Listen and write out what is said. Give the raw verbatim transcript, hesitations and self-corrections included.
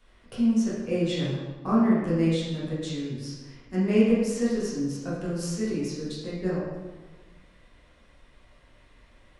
Kings of Asia honored the nation of the Jews and made them citizens of those cities which they built.